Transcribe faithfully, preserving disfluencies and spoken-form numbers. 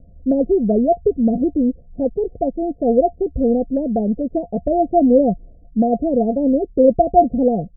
माझी वैयक्तिक माहिती हॅकर्सपासून संरक्षित ठेवण्यातल्या बँकेच्या अपयशामुळे माझ्या रागाने तोटापट झालाय.